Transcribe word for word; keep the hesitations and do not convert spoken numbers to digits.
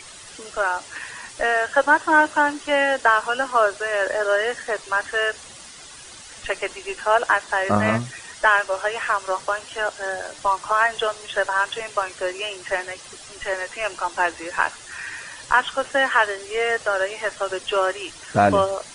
میکنم. خدمتتون عرض کنم که در حال حاضر ارائه خدمت چک دیجیتال از طریق درگاه‌های همراه بانک بانک‌ها انجام میشه و همچنین بانکداری اینترنتی اینترنتی امکان پذیر هست. اشخاص حقیقی دارای حساب جاری بله. با